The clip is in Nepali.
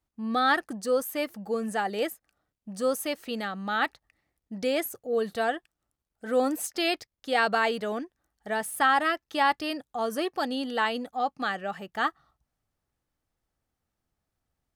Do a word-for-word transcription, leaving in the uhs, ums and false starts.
मार्क जोसेफ गोन्जालेस, जोसेफिना माट, डेस ओल्टर, रोन्स्टेड क्याबायरोन र सारा क्याटेन अझै पनि लाइनअपमा रहेका